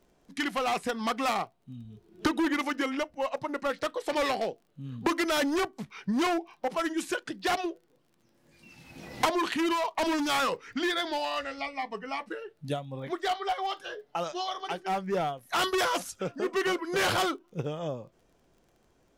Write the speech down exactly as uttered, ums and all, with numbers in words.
kilifa laa seen mag laa. te guy gi dafa jël lépp ëpp na pare teg ko sama loxo. bëgg naa ñëpp ñëw ba pare ñu seq jàmm. amul xiiroo amul ñaayoo lii rek ma woo ne lan laa bëgg laa pee. jàmm rek mu jàmm laay wootee. moo war ma ak ambiance. ambiance ñu bëggal neexal.